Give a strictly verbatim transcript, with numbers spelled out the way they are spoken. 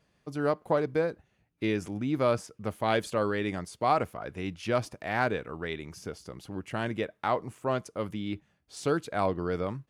are up quite a bit is leave us the five-star rating on Spotify. They just added a rating system. So we're trying to get out in front of the search algorithm